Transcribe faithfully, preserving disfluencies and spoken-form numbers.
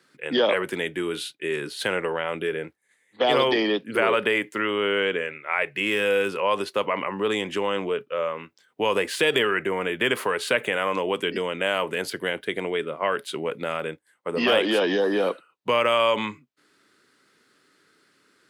and yeah. everything they do is is centered around it and validated, you know, validate through it and ideas, all this stuff. I'm I'm really enjoying what. Um, well, they said they were doing. They did it for a second. I don't know what they're doing now. The Instagram taking away the hearts or whatnot, and or the yeah, mics. yeah, yeah, yeah. But um,